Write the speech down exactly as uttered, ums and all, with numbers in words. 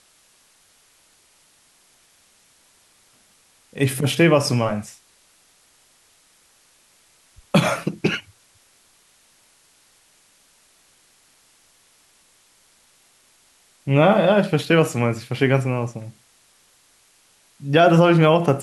Ich verstehe, was du meinst. Na, ja, ich verstehe, was du meinst. Ich verstehe ganz genau, was du meinst. Ja, das habe ich mir auch tatsächlich